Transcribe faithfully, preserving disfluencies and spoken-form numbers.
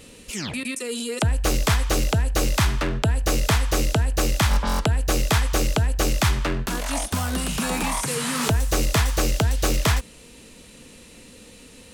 You, you say you like it, like it, like it, like it, like it, like it, like it, like it, like it. I just wanna hear you say you like it, like it, like it, like it.